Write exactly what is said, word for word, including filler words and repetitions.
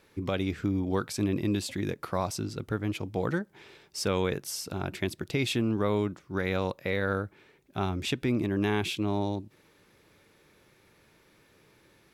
anybody who works in an industry that crosses a provincial border. So it's uh, transportation, road, rail, air, um, shipping, international.